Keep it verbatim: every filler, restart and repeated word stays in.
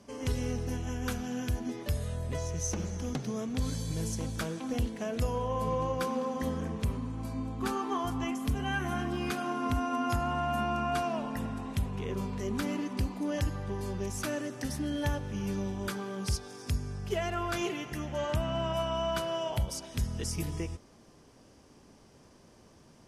Necesito tu amor, me hace falta el calor. ¿Cómo te extraño? Quiero tener tu cuerpo, besar tus labios. Quiero oír tu voz, decirte